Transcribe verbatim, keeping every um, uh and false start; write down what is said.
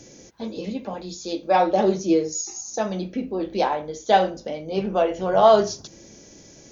And everybody said, well, those years, so many people would be in the Stones, man. And everybody thought, oh, it's